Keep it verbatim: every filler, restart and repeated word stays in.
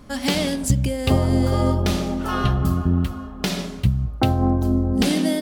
Our hands again.